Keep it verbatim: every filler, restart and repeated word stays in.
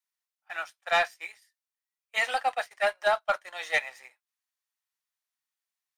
anostracis és la capacitat de partenogènesi.